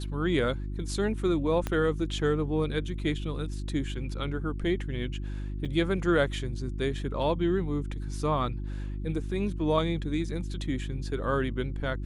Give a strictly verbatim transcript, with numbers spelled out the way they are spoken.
Maria, concerned for the welfare of the charitable and educational institutions under her patronage, had given directions that they should all be removed to Kazan, and the things belonging to these institutions had already been packed